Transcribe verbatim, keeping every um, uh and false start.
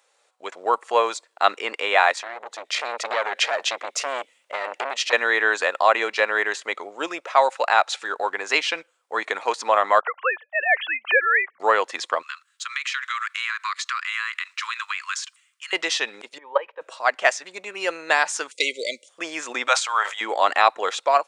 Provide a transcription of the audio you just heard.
with workflows um, in A I. So you're able to chain together ChatGPT and image generators and audio generators to make really powerful apps for your organization, or you can host them on our marketplace and actually generate royalties from them. So make sure to go to A I box dot A I and join the waitlist. In addition, if you like the podcast, if you could do me a massive favor and please leave us a review on Apple or Spotify,